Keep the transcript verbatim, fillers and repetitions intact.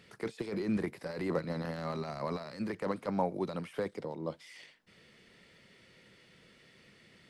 افتكرش غير اندريك تقريبا يعني، ولا ولا اندريك كمان كان موجود، انا مش فاكر والله.